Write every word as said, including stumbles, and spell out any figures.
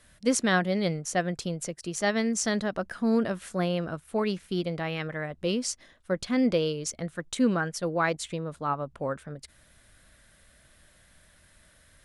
This mountain, in seventeen sixty-seven, sent up a cone of flame of forty feet in diameter at base. For ten days, and for two months, a wide stream of lava poured from its